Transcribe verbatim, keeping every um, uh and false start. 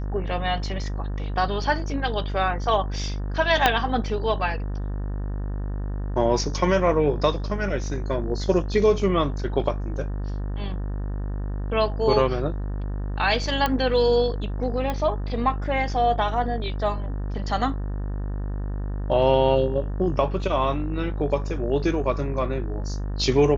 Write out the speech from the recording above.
있고 이러면 재밌을 것 같아. 나도 사진 찍는 거 좋아해서 카메라를 한번 들고 와봐야겠다. 어, 그래서 카메라로, 나도 카메라 있으니까 뭐 서로 찍어주면 될 것 같은데? 응. 그러고 그러면은, 아이슬란드로 입국을 해서 덴마크에서 나가는 일정 괜찮아? 어, 뭐 나쁘지 않을 것 같아. 뭐 어디로 가든 간에 뭐 집으로